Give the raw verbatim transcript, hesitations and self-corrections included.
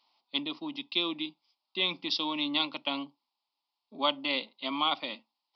e ndefuuji keewɗi teeŋti so woni nyankatan wadde e maafe